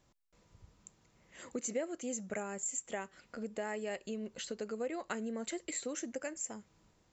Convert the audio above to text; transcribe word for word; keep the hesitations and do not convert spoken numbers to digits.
у тебя вот есть брат сестра когда я им что то говорю они молчат и слушают до конца